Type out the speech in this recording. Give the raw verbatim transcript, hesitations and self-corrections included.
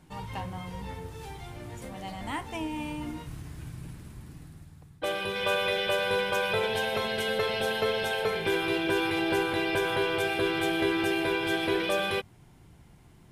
Magtanong. Simulan na natin.